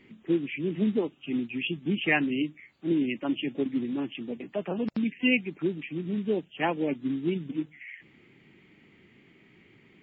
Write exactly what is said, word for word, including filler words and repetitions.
그 주민 현재 지금 주시 디시안이 아니 담시 고르기는 나 지금 다 다른 믹스에 그 주민 현재 자고와 김진디